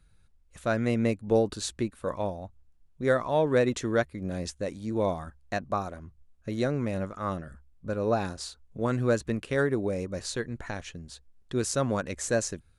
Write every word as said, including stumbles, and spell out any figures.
If I may make bold to speak for all, we are all ready to recognize that you are, at bottom, a young man of honor, but alas, one who has been carried away by certain passions to a somewhat excessive